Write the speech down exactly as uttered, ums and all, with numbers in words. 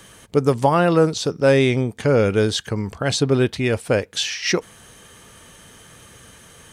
but the violence that they incurred as compressibility effects shook